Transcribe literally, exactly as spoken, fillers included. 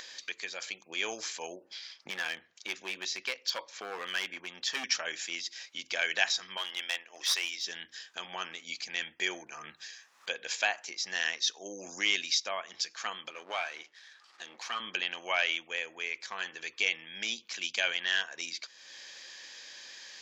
because I think we all thought, you know, if we was to get top four and maybe win two trophies, you'd go, that's a monumental season and one that you can then build on. But the fact it's now, it's all really starting to crumble away, and crumble in a way where we're kind of, again, meekly going out of these